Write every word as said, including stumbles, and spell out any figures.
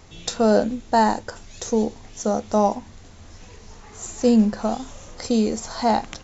turn back to the door. Think his head